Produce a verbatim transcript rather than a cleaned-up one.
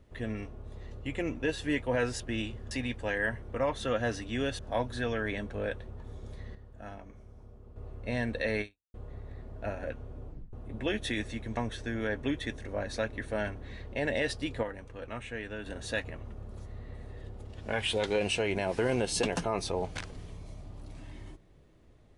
Can you can this vehicle has a S P C D player, but also it has a U S B auxiliary input um, and a uh, Bluetooth. You can punch through a Bluetooth device like your phone, and an S D card input, and I'll show you those in a second. Actually, I'll go ahead and show you now. They're in the center console.